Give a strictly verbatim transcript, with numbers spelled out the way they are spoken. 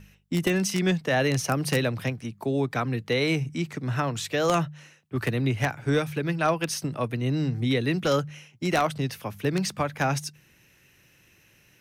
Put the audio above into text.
I denne time der er det en samtale omkring de gode gamle dage i Københavns gader. Du kan nemlig her høre Flemming Lauritsen og veninden Mia Lindblad i et afsnit fra Flemmings podcast.